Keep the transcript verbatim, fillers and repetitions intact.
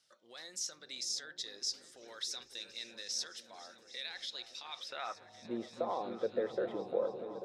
When somebody searches for something in this search bar, it actually pops up the song that they're searching for.